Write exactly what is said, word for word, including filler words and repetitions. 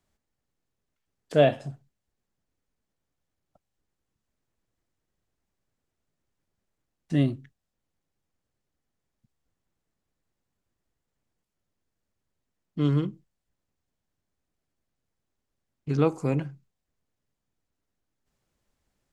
Certo. Sim. Uhum. Que loucura.